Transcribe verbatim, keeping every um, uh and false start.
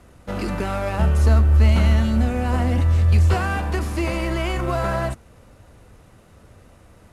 You got wrapped up in the ride. You thought the feeling was